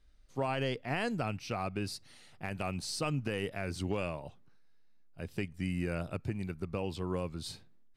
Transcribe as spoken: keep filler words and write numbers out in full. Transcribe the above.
Friday and on Shabbos and on Sunday as well. I think the uh, opinion of the Belzer Rav is